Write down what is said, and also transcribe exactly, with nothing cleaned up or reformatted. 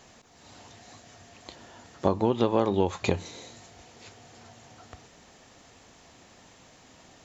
погода в орловке